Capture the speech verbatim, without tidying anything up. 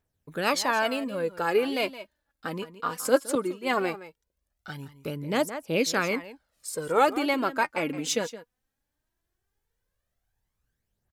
सगळ्या शाळांनी न्हयकारिल्लें आनी आसच सोडिल्ली हावें, आनी तेन्नाच हे शाळेंत सरळ दिलें म्हाका यॅडमिशन.